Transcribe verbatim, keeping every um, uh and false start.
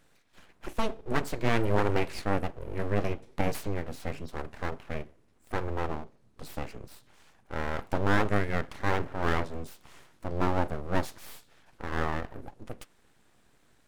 I think, once again, you want to make sure that you're really basing your decisions on concrete, fundamental decisions. Uh, the longer your time horizons, the lower the risks are. The